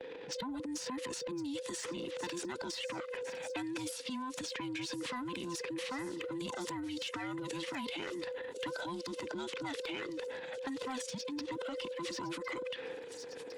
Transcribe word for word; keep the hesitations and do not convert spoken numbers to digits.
Stolen surface beneath the sleeve that his knuckles struck, and this view of the stranger's infirmity was confirmed when the other reached round with his right hand, took hold of the gloved left hand, and thrust it into the pocket of his overcoat.